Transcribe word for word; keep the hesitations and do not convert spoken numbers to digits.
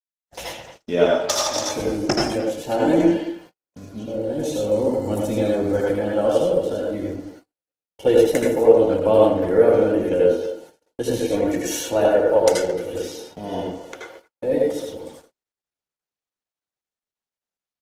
Yeah. So just time. Mm-hmm. So one thing I would recommend also is that you place tin foil at the bottom of your oven, because this is going to slather all over the place. Mm. Okay, so